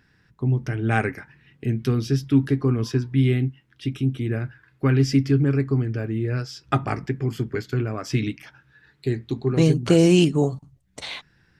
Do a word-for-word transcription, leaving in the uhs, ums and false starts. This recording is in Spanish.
como tan larga. Entonces, tú que conoces bien Chiquinquirá, ¿cuáles sitios me recomendarías, aparte, por supuesto, de la Basílica, que tú conoces Ven, te más? digo,